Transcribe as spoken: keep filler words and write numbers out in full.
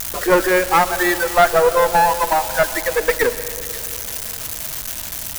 മക്കൾക്ക് ആ നിലയിലുള്ള ഗൗരവമോ ഒന്നും കൽപ്പിക്കുന്നില്ലെങ്കിലും